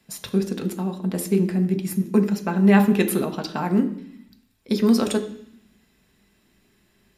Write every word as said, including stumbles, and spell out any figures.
es tröstet uns auch und deswegen können wir diesen unfassbaren Nervenkitzel auch ertragen. Ich muss auch